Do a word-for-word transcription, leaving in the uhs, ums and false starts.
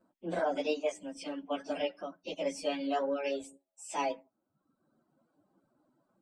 Rodríguez nació en Puerto Rico y creció en Lower East Side.